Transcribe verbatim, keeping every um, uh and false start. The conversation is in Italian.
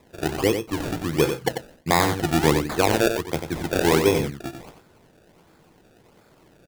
oggetti sugli ma anche di realizzare e partecipare a eventi.